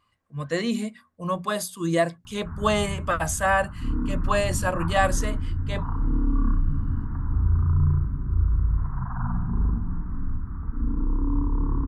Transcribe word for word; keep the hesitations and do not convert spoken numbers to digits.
Como te dije, uno puede estudiar qué puede pasar, qué puede desarrollarse, qué